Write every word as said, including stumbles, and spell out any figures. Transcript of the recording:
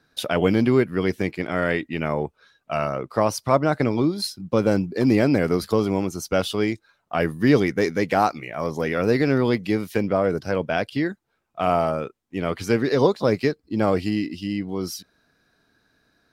I went into it really thinking, all right, you know, uh, Cross probably not going to lose. But then in the end there, those closing moments especially, I really, they, they got me. I was like, are they going to really give Finn Balor the title back here? Uh, you know, because it, it looked like it. You know, he he was